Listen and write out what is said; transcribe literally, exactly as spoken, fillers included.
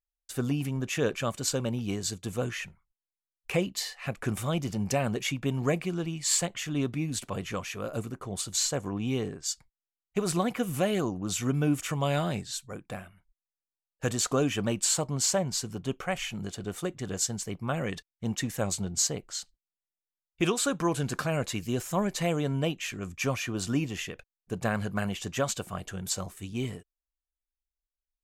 for leaving the church after so many years of devotion. Kate had confided in Dan that she'd been regularly sexually abused by Joshua over the course of several years. "It was like a veil was removed from my eyes," wrote Dan. Her disclosure made sudden sense of the depression that had afflicted her since they'd married in two thousand six. It also brought into clarity the authoritarian nature of Joshua's leadership that Dan had managed to justify to himself for years.